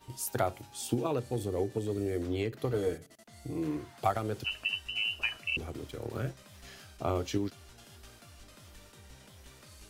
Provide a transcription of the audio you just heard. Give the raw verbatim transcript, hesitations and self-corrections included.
stratu. Sú ale pozor, upozorňujem, niektoré hm, parametre odhadnutelné, či už